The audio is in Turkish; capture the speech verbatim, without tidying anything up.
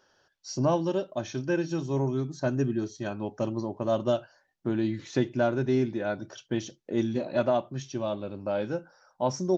Sınavları aşırı derece zor oluyordu. Sen de biliyorsun yani notlarımız o kadar da böyle yükseklerde değildi. Yani kırk beş, elli ya da altmış civarlarındaydı. Aslında